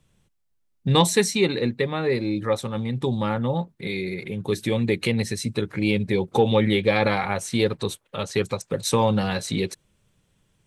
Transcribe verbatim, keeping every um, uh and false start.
No sé si el, el tema del razonamiento humano eh, en cuestión de qué necesita el cliente o cómo llegar a, a ciertos, a ciertas personas y etcétera,